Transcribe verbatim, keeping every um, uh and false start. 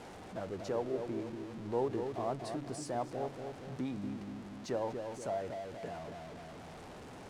Now the gel will be loaded onto the sample bead, gel side down.